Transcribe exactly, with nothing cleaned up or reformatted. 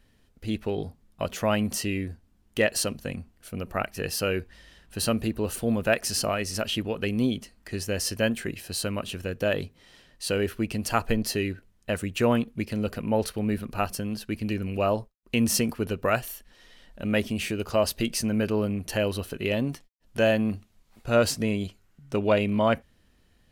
people are trying to get something from the practice. So for some people, a form of exercise is actually what they need because they're sedentary for so much of their day. So if we can tap into every joint, we can look at multiple movement patterns, we can do them well, in sync with the breath, and making sure the class peaks in the middle and tails off at the end, then personally, the way my